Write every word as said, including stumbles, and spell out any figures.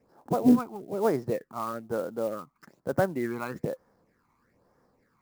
what what what what what is that uh the the the time they realised that